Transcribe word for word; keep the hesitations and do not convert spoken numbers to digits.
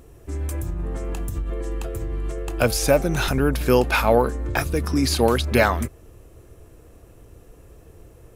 of seven hundred fill power ethically sourced down.